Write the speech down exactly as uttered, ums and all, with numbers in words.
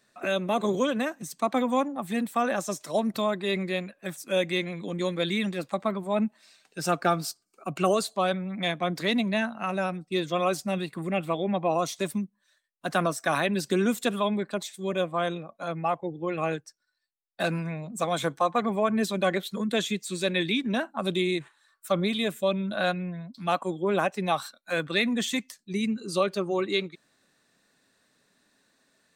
Äh, Marco Rose, ne, ist Papa geworden auf jeden Fall. Erst das Traumtor gegen den F äh, gegen Union Berlin und der ist Papa geworden. Deshalb gab's Applaus beim äh, beim Training, ne? Alle haben die Journalisten haben sich gewundert, warum, aber Horst Steffen hat dann das Geheimnis gelüftet, warum geklatscht wurde, weil, äh, Marco Gröll halt, ähm, sagen wir schon Papa geworden ist. Und da gibt's 'n Unterschied zu Sennelin, ne? Also, die Familie von, ähm, Marco Gröll hat ihn nach, äh, Bremen geschickt. Lien sollte wohl irgendwie